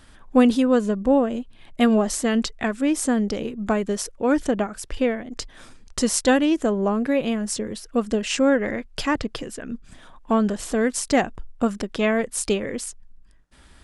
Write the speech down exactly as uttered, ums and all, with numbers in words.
When he was a boy and was sent every Sunday by this Orthodox parent to study the longer answers of the shorter catechism on the third step of the garret stairs.